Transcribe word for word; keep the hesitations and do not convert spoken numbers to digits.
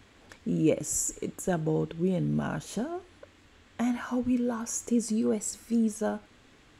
Yes, it's about Wayne Marshall and how he lost his U S visa